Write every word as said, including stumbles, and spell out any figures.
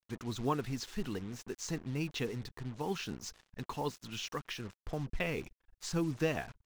It was one of his fiddlings that sent nature into convulsions and caused the destruction of Pompeii. So there.